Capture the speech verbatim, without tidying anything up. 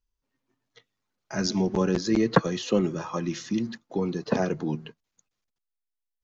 از مبارزهی تایسون و هالیفیلد گندهتر بود.